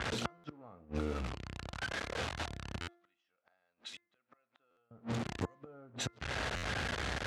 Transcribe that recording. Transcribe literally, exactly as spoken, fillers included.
Robert